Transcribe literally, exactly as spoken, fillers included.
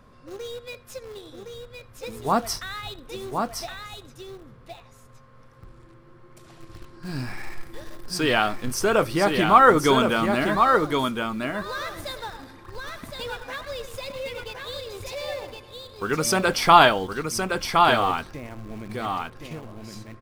Leave it to me. Leave it to me. What? I do what? I do best. So yeah, instead of Hyakkimaru so yeah, going down there, Hyakkimaru going down there. Lots of them. Lots of they would probably send you to get eaten too. We're gonna send a child. We're gonna send a child. God damn woman. God. Damn woman.